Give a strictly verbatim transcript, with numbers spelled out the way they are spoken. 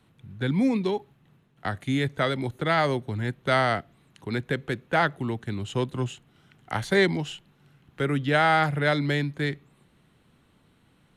del mundo. Aquí está demostrado con, esta, con este espectáculo que nosotros hacemos, pero ya realmente